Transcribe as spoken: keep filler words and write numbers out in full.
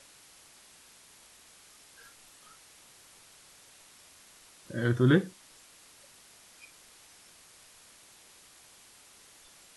آه، بتقول ايه؟